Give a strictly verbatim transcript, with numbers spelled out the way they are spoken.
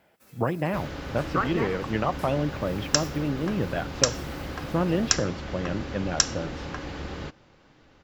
right now. That's the right beauty of it. You're not filing claims. You're not doing any of that. So it's not an insurance plan in that sense.